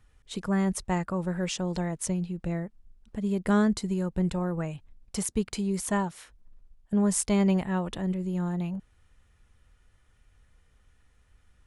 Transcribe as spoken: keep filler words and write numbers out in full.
She glanced back over her shoulder at Saint Hubert, but he had gone to the open doorway to speak to Youssef and was standing out under the awning.